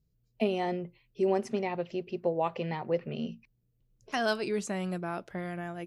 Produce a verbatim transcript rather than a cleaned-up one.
And he wants me to have a few people walking that with me. I love what you were saying about prayer, and I like